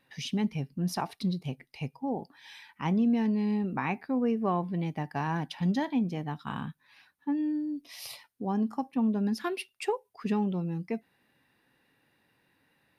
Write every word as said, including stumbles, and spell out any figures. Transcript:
두시면 대부분 소프트도 되 되고 아니면은 마이크로웨이브 오븐에다가 전자레인지에다가 한 원 컵 정도면 삼십 초 그 정도면 꽤